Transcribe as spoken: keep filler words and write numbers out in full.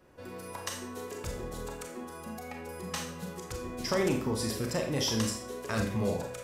training courses for technicians, and more.